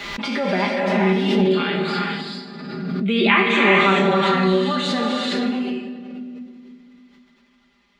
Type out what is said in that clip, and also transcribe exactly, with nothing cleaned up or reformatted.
To go back to medieval times, the actual high horse were simply